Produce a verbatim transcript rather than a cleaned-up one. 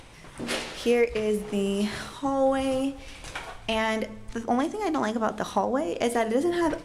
Here is the hallway, and the only thing I don't like about the hallway is that it doesn't have